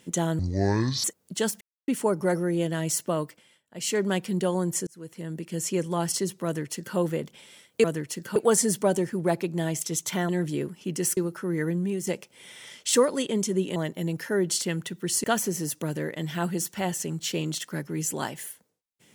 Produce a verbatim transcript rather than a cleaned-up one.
Don was just before Gregory and I spoke. I shared my condolences with him because he had lost his brother to COVID. Brother to COVID. It was his brother who recognized his talent interview. He discussed a career in music. Shortly into the interview, and encouraged him to pursue discusses his brother and how his passing changed Gregory's life.